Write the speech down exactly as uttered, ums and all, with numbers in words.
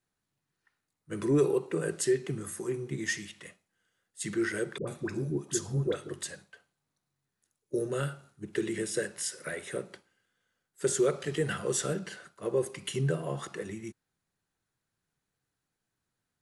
Mein Bruder Otto erzählte mir folgende Geschichte. Sie beschreibt Onkel Hugo zu hundert Prozent. Oma, mütterlicherseits Reichert, versorgte den Haushalt, gab auf die Kinder Acht, erledigte